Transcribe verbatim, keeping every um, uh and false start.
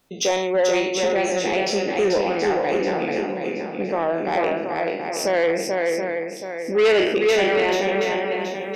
January twenty eighteen, we were on our way down the Barwon Valley. So, so, really quick turnaround.